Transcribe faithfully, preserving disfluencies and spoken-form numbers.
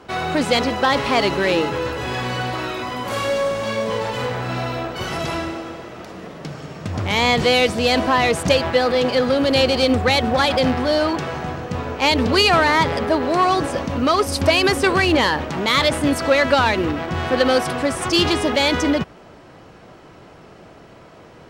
Presented by Pedigree. And there's the Empire State Building illuminated in red, white, and blue. And we are at the world's most famous arena, Madison Square Garden, for the most prestigious event in the